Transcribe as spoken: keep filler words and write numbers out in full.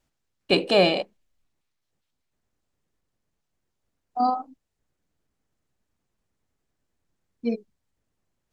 เก๋ๆก็จริง